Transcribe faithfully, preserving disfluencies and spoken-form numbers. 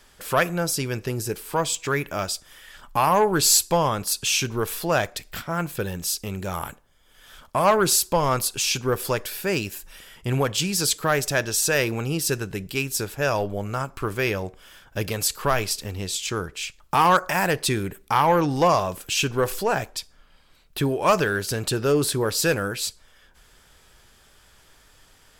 frighten us, even things that frustrate us, our response should reflect confidence in God. Our response should reflect faith in what Jesus Christ had to say when he said that the gates of hell will not prevail against Christ and his church. Our attitude, our love should reflect to others and to those who are sinners